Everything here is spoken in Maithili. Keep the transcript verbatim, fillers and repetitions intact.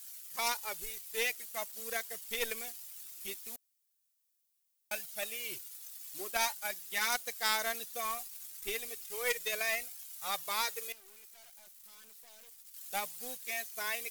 था अभिषेक कपूरक फिल्म फितूर छली, मुदा अज्ञात कारण सँ फिल्म छोड़ि देलनि आ बाद में हुनकर स्थान पर तब्बू के साइन